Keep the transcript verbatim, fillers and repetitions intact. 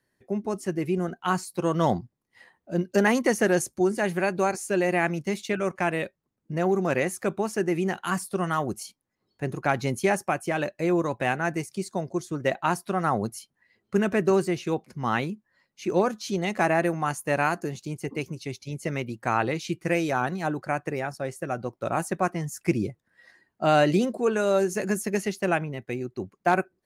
Cum pot să devin un astronom? Înainte să răspunzi, aș vrea doar să le reamintesc celor care ne urmăresc că pot să devină astronauți, pentru că Agenția Spațială Europeană a deschis concursul de astronauți până pe douăzeci și opt mai și oricine care are un masterat în științe tehnice, științe medicale și trei ani, a lucrat trei ani sau este la doctorat, se poate înscrie. Linkul se găsește la mine pe YouTube. Dar